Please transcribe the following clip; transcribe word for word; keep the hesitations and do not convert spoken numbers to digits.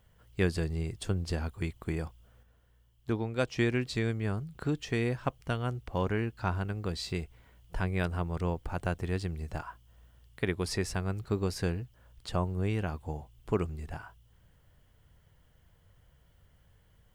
여전히 존재하고 있고요. 누군가 죄를 지으면 그 죄에 합당한 벌을 가하는 것이 당연함으로 받아들여집니다. 그리고 세상은 그것을 정의라고 부릅니다.